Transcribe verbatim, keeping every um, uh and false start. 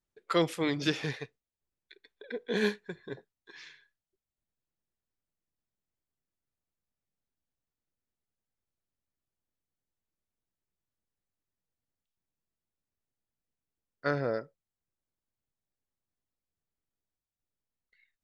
Confunde. Aham.